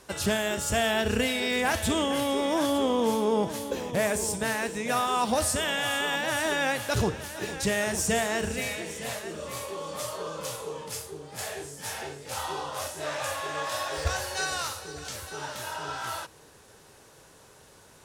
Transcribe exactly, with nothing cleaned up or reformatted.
چه سری تو اسمت یا حسین بخون چه سری